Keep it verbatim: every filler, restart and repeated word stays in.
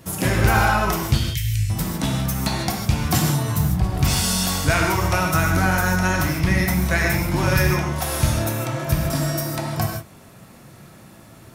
Quebrado, la gorda marrana alimenta en cuero.